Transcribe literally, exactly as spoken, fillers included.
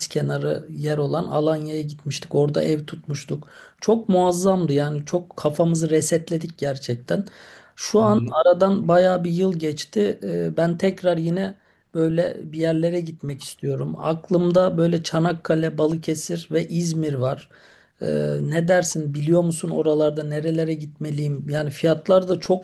kenarı yer olan Alanya'ya gitmiştik. Orada ev tutmuştuk. Çok muazzamdı yani, çok kafamızı resetledik gerçekten. Şu Hı an hı. aradan bayağı bir yıl geçti. Ee, Ben tekrar yine böyle bir yerlere gitmek istiyorum. Aklımda böyle Çanakkale, Balıkesir ve İzmir var. Ee, Ne dersin, biliyor musun oralarda nerelere gitmeliyim? Yani fiyatlar da çok